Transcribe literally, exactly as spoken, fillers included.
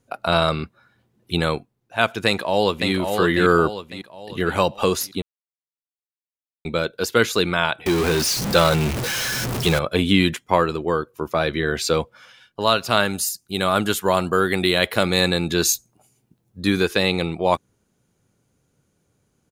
Um, you know, have to thank all of thank you all for of your all of you, all of your help host. You know, but especially Matt, who has done, you know, a huge part of the work for five years. So a lot of times, you know, I'm just Ron Burgundy. I come in and just do the thing and walk